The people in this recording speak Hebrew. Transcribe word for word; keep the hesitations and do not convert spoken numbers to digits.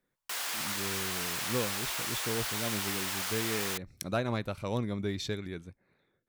לא, יש לו ראש לגמרי, זה די, הדיינמייט האחרון גם די אישר לי את זה.